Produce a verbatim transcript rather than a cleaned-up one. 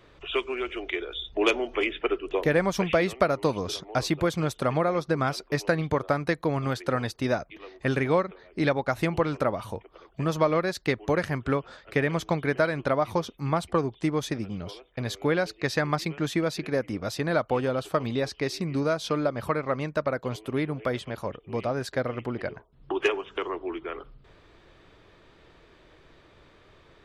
Soc Oriol Junqueras. Volem un país para tothom. Queremos un país para todos. Así pues, nuestro amor a los demás es tan importante como nuestra honestidad, el rigor y la vocación por el trabajo. Unos valores que, por ejemplo, queremos concretar en trabajos más productivos y dignos, en escuelas que sean más inclusivas y creativas y en el apoyo a las familias, que sin duda son la mejor herramienta para construir un país mejor. Votad Esquerra Republicana. Voteu Esquerra Republicana.